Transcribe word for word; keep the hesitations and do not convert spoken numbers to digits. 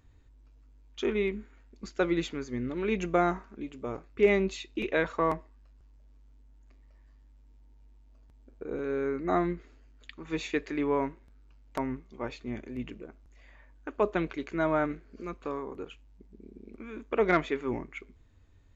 Czyli ustawiliśmy zmienną liczbę, liczba pięć i echo yy, nam wyświetliło tą właśnie liczbę. A potem kliknąłem, no to program się wyłączył.